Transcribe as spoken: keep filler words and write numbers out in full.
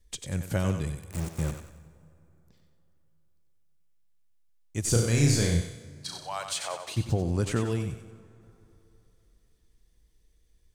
and founding in Him. It's amazing to watch how people literally